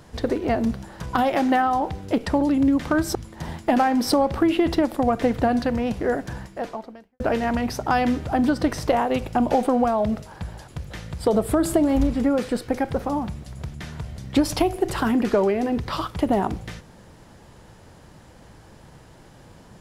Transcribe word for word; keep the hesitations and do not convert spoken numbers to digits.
to the end. I am now a totally new person, and I'm so appreciative for what they've done to me here at Ultimate Hair Dynamics. I'm, I'm just ecstatic. I'm overwhelmed. So the first thing they need to do is just pick up the phone. Just take the time to go in and talk to them.